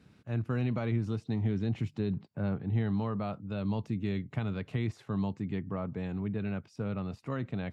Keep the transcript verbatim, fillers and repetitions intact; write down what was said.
And for anybody who's listening who's interested uh, in hearing more about the multi-gig, kind of the case for multi-gig broadband, we did an episode on the Story Connect